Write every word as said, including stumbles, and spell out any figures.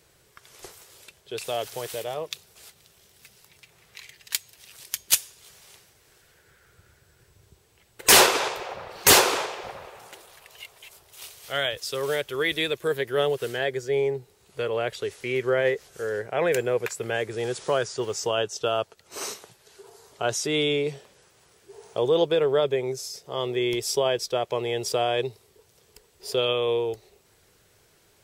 Just thought I'd point that out. Alright, so we're going to have to redo the perfect run with a magazine that'll actually feed right, or I don't even know if it's the magazine, it's probably still the slide stop. I see a little bit of rubbings on the slide stop on the inside, so